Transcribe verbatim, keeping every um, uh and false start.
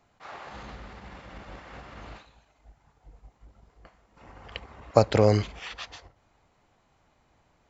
патрон